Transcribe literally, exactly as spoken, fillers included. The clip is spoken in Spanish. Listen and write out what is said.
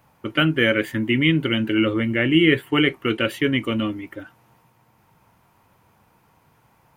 Causante de resentimiento entre los bengalíes fue la explotación económica.